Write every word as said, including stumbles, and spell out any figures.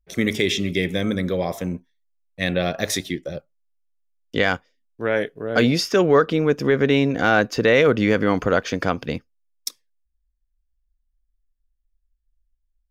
communication you gave them and then go off and, and uh, execute that. Yeah. Right, right. Are you still working with Riveting uh, today, or do you have your own production company?